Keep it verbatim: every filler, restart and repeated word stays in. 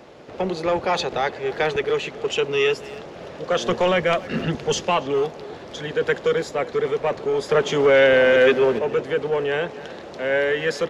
Pomóc dla Łukasza, tak? Każdy grosik potrzebny jest. Łukasz to kolega po szpadlu, czyli detektorysta, który w wypadku stracił e, obydwie dłonie. E, jest